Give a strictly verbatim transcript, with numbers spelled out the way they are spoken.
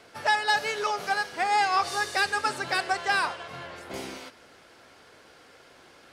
ในเวลานี้ร่วมกันและเทออกด้วยการนมัสการพระเจ้า